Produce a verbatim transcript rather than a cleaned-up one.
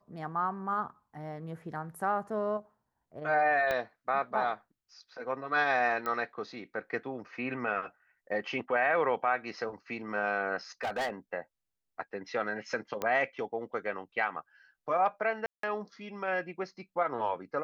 mia mamma, eh, il mio fidanzato. eh, Eh, beh, Barbara, s- secondo me non è così, perché tu un film, eh, cinque euro paghi se è un film eh, scadente, attenzione, nel senso vecchio, comunque che non chiama. Poi va a prendere un film di questi qua nuovi, te